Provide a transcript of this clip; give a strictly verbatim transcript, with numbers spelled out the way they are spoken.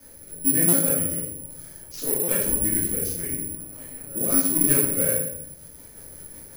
Inevitably. So that would be the first thing. Once we have that,